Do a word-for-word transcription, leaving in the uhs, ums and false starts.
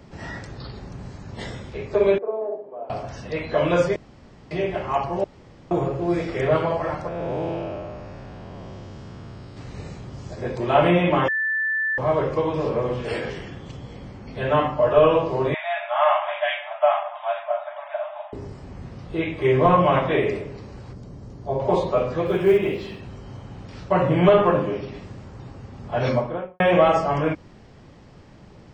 એક તો મિત્રો એક કમનસીબ કે આપણું હતું એ કહેવામાં પણ આપણે એટલે ગુલામીની ભાવ એટલો બધો રહ્યો છે એના પડરો તોડીને ના અમે કઈ હતા અમારી પાસે પણ હતું એ કહેવા માટે ઓફકોર્સ તથ્યો તો જોઈએ જ પણ હિંમત પણ જોઈએ અને મકરંદની વાત સાંભળી